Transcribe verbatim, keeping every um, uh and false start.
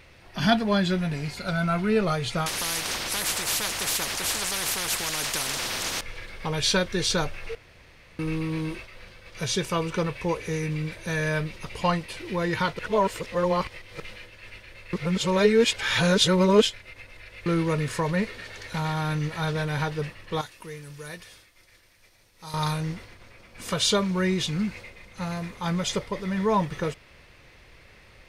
I had the wires underneath, and then I realised that I actually set this up. This is the very first one I'd done, and I set this up to, as if I was going to put in um, a point where you had to come off for a while. And so I used some of those blue running from it, and, and then I had the black, green and red, and for some reason um, I must have put them in wrong, because